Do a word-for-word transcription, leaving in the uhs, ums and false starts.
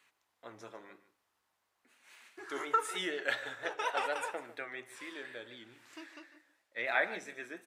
unserem Domizil, also unserem Domizil in Berlin. Ey, eigentlich sind wir sitzen